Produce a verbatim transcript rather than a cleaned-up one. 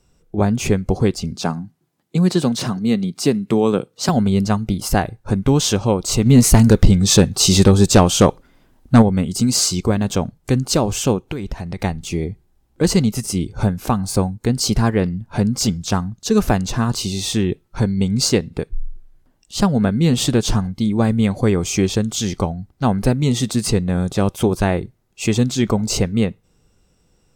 完全不会紧张，因为这种场面你见多了。像我们演讲比赛，很多时候前面三个评审其实都是教授，那我们已经习惯那种跟教授对谈的感觉，而且你自己很放松，跟其他人很紧张，这个反差其实是很明显的。像我们面试的场地外面会有学生志工，那我们在面试之前呢，就要坐在学生志工前面，